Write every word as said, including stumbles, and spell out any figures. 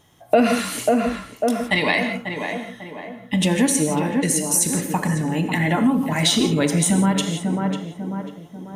Ugh, ugh, ugh. Anyway, anyway, anyway. And JoJo Siwa is super fucking annoying, and I don't know why she annoys me so much, so much, so much, so much.